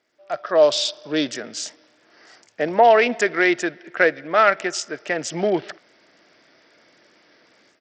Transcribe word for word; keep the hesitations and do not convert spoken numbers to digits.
across regions, and more integrated credit markets that can smooth